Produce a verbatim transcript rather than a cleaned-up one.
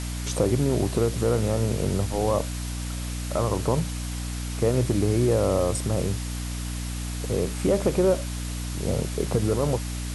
مش تعجبني، وطلعت فعلا يعني ان هو انا غلطان. كانت اللي هي اسمها ايه، آه، في اكله كده يعني كانت زمان